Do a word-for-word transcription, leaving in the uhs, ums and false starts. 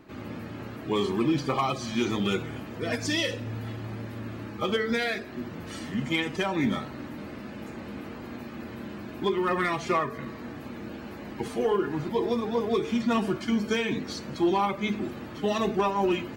was release the hostages in Libya. That's it. Other than that, you can't tell me nothing. Look at Reverend Al Sharpton. Before, look, look, look, look, he's known for two things to a lot of people. Tawana Brawley